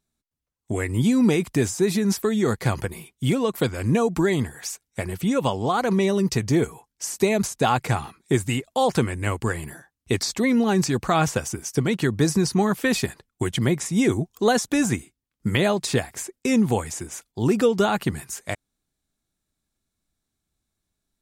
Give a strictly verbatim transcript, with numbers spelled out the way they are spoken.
When you make decisions for your company, you look for the no-brainers. And if you have a lot of mailing to do, Stamps dot com is the ultimate no-brainer. It streamlines your processes to make your business more efficient, which makes you less busy. Mail checks, invoices, legal documents, and